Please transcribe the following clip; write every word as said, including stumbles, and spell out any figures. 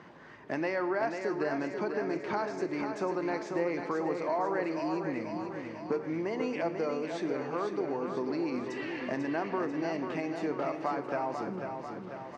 And they arrested them and put them in custody until the next day, for it was already evening. But many of those who had heard the word believed, and the number of men came to about five thousand.